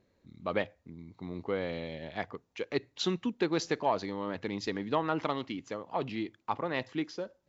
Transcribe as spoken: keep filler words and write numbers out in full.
vabbè, comunque, ecco, cioè, sono tutte queste cose che devo mettere insieme. Vi do un'altra notizia. Oggi apro Netflix